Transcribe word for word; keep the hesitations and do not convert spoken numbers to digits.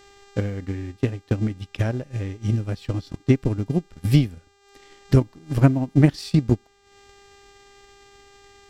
euh, le directeur médical et innovation en santé pour le groupe Vive. Donc vraiment, merci beaucoup.